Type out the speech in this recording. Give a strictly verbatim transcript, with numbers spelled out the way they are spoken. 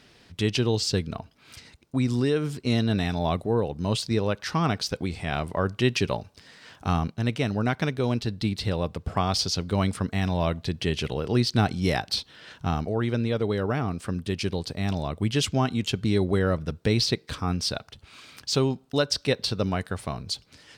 digital signal. We live in an analog world. Most of the electronics that we have are digital. Um, and again, we're not going to go into detail of the process of going from analog to digital, at least not yet, um, or even the other way around from digital to analog. We just want you to be aware of the basic concept. So let's get to the microphones.